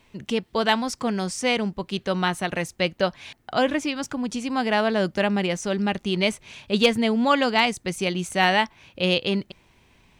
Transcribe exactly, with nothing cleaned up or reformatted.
que podamos conocer un poquito más al respecto. Hoy recibimos con muchísimo agrado a la doctora María Sol Martínez. Ella es neumóloga especializada eh, en